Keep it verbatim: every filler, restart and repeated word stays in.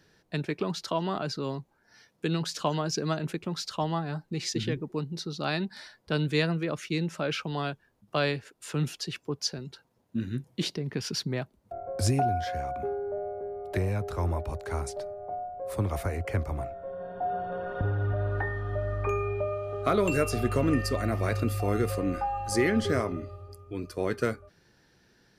Entwicklungstrauma, also Bindungstrauma ist immer Entwicklungstrauma, ja, nicht sicher mhm. gebunden zu sein, dann wären wir auf jeden Fall schon mal bei fünfzig Prozent. Mhm. Ich denke, es ist mehr. Seelenscherben, der Trauma-Podcast von Raphael Kempermann. Hallo und herzlich willkommen zu einer weiteren Folge von Seelenscherben. Und heute